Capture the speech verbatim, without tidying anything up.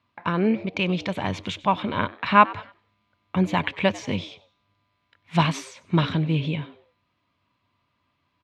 an, mit dem ich das alles besprochen habe, und sagt plötzlich: Was machen wir hier?